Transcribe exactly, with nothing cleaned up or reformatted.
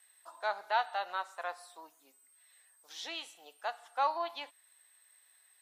когда-то нас рассудит. В жизни, как в колоде